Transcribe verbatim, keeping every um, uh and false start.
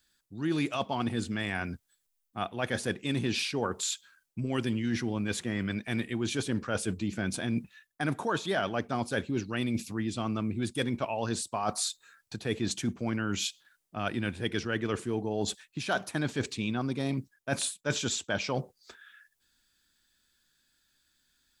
really up on his man, uh, like I said, in his shorts more than usual in this game. And, and it was just impressive defense. And, and of course, yeah, like Donald said, he was raining threes on them. He was getting to all his spots to take his two pointers, uh, you know, to take his regular field goals. He shot ten of fifteen on the game. That's, that's just special.